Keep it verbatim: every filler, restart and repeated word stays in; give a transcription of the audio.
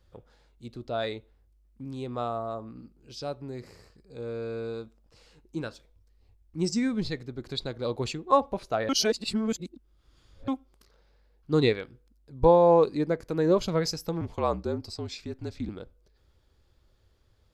I tutaj nie ma żadnych... Yy... Inaczej. Nie zdziwiłbym się, gdyby ktoś nagle ogłosił, o, powstaje. No nie wiem. Bo jednak ta najnowsza wersja z Tomem Hollandem to są świetne filmy.